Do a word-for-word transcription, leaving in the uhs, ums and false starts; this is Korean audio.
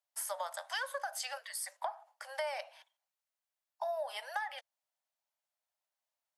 있어. 맞아. 뿌요소다 지금도 있을걸? 근데 어 옛날이